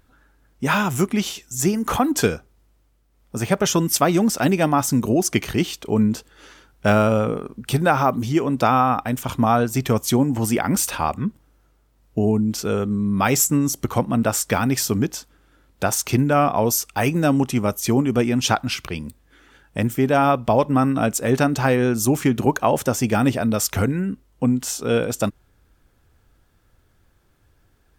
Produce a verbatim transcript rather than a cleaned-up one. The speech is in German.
ja, wirklich sehen konnte. Also ich habe ja schon zwei Jungs einigermaßen groß gekriegt und äh, Kinder haben hier und da einfach mal Situationen, wo sie Angst haben. Und äh, meistens bekommt man das gar nicht so mit, dass Kinder aus eigener Motivation über ihren Schatten springen. Entweder baut man als Elternteil so viel Druck auf, dass sie gar nicht anders können und äh, es dann